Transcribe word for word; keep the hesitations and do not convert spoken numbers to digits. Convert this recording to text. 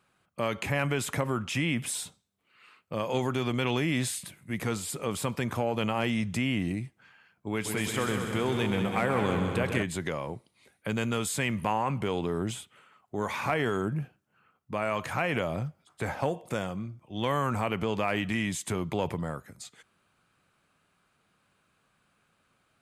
uh, canvas-covered Jeeps uh, over to the Middle East because of something called an I E D, which, which they started building in Ireland decades ago. And then those same bomb builders were hired by Al-Qaeda to help them learn how to build I E Ds to blow up Americans.